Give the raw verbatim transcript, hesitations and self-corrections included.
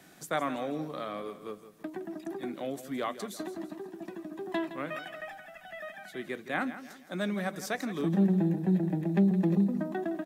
Is that on all, uh, the, in all three octaves? Right? So you get it down. And then we have the second loop.